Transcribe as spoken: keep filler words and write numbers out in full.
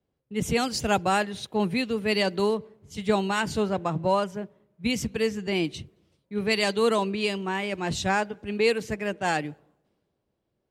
Iniciando os trabalhos, convido o vereador Sidiomar Souza Barbosa, vice-presidente, e o vereador Almir Maia Machado, primeiro secretário,